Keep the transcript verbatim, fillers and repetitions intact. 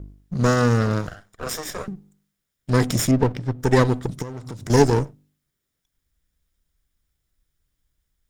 más, ¿cómo se dice? Más exquisitas, que podríamos comprarlos completos.